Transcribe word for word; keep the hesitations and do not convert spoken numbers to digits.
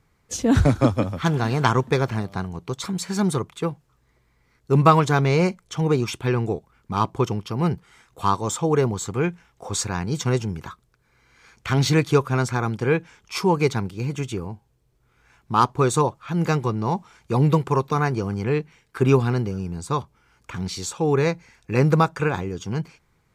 한강에 나룻배가 다녔다는 것도 참 새삼스럽죠. 은방울 자매의 천구백육십팔 년 곡 마포종점은 과거 서울의 모습을 고스란히 전해줍니다. 당시를 기억하는 사람들을 추억에 잠기게 해주지요. 마포에서 한강 건너 영등포로 떠난 연인을 그리워하는 내용이면서 당시 서울의 랜드마크를 알려주는